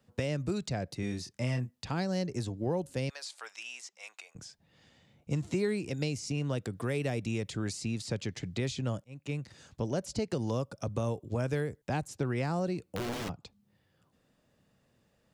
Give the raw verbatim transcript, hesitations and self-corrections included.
bamboo tattoos, and Thailand is world famous for these inkings. In theory, it may seem like a great idea to receive such a traditional inking, but let's take a look about whether that's the reality or not.